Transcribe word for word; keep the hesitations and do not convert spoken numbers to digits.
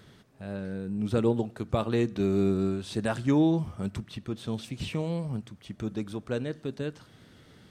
Euh, nous allons donc parler de scénario, un tout petit peu de science-fiction, un tout petit peu d'exoplanète peut-être.